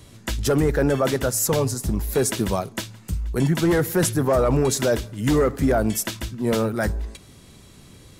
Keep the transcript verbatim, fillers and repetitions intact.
Jamaica never get a sound system festival. When people hear festival, are most like European, you know, like